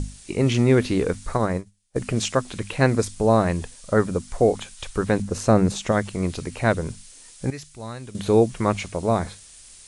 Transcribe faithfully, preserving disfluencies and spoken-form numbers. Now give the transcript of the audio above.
The ingenuity of Pine had constructed a canvas blind over the port to prevent the sun striking into the cabin, and this blind absorbed much of the light.